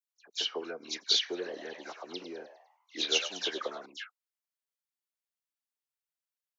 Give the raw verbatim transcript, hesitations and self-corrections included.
que sou l'administració de la llar i la família i els assumptes econòmics.